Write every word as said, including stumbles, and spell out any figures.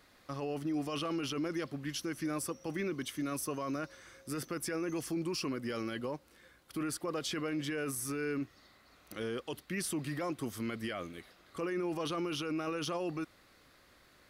Na Hołowni uważamy, że media publiczne powinny być finansowane ze specjalnego funduszu medialnego, który składać się będzie z y, odpisu gigantów medialnych. Kolejno uważamy, że należałoby